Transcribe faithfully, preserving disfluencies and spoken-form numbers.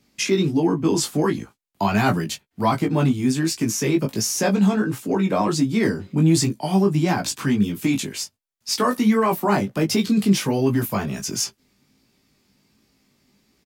negotiating lower bills for you. On average, Rocket Money users can save up to seven hundred forty dollars a year when using all of the app's premium features. Start the year off right by taking control of your finances.